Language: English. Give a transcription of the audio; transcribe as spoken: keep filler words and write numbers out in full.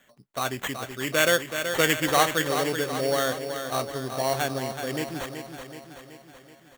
Bobby treat the three better. So I think he's offering a little bit more um, from the ball handling and playmaking.